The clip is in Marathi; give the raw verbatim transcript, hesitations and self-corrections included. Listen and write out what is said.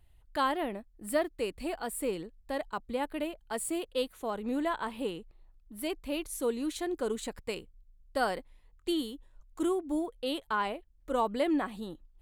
कारण जर तेथे असेल तर आपल्याकडे असे एक फॉर्म्युला आहे जे थेट सोल्युशन करू शकते तर ती कृबुएआय प्रॉब्लेम नाही.